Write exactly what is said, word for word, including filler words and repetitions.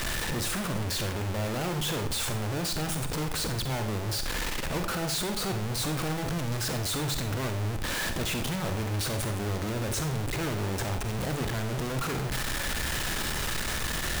is frequently started by loud shouts from the whole staff of clerks and small bills. Outcasts so sudden, so simultaneous, and so stimulating that she cannot rid herself of the idea that something terrible is happening every time that they occur.